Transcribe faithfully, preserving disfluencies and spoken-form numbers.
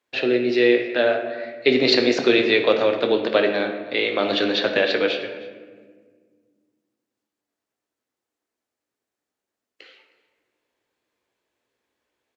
আসলে নিজে একটা এই জিনিসটা মিস করি যে কথাবার্তা বলতে পারি না এই মানুষজনের সাথে আশেপাশে।